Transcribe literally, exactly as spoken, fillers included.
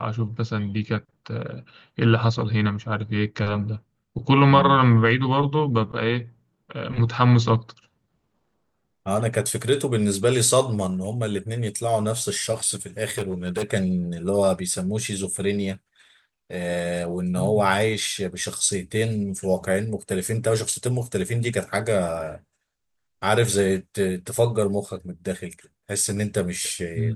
اشوف مثلا دي كانت آه، ايه اللي حصل هنا، مش عارف ايه الكلام ده. وكل مره لما بعيده برضه ببقى ايه، آه، متحمس اكتر. انا كانت فكرته بالنسبه لي صدمه ان هما الاتنين يطلعوا نفس الشخص في الاخر، وان ده كان اللي هو بيسموه شيزوفرينيا. آه وان هو عايش بشخصيتين في واقعين مختلفين. تو شخصيتين مختلفين دي كانت حاجه، عارف، زي ت- تفجر مخك من الداخل كده، تحس ان انت مش